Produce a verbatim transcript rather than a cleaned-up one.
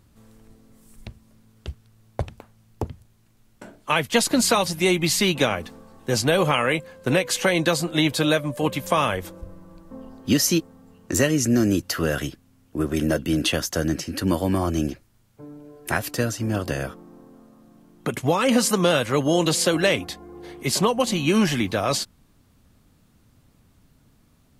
I've just consulted the A B C guide. There's no hurry. The next train doesn't leave till eleven forty-five. You see, there is no need to hurry. We will not be in Charleston until tomorrow morning, after the murder. But why has the murderer warned us so late? It's not what he usually does.